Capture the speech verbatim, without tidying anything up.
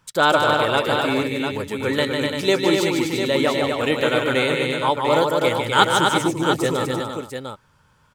Star हॉटेलाखातीर म्हजेकडल्यान इतले पयशे घेतिल्ल्या ह्या ऑपरेटराकडेन हांव परत केन्नाच सुशेग करचें ना.